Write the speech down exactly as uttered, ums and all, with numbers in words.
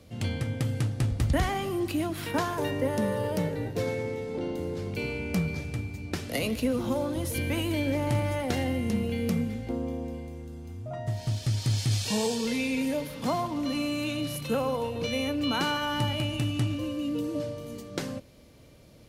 Thank you, Father. Thank you, Holy Spirit. Holy of holies, clothed in might.